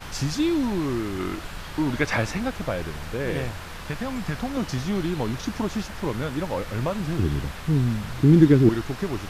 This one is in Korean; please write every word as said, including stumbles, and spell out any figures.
지지율을 우리가 잘 생각해 봐야 되는데 네. 대통령, 대통령 지지율이 뭐 육십 퍼센트 칠십 퍼센트면 이런 거 얼마든지 해도 됩니다. 음. 국민들께서 오히려 좋게 보실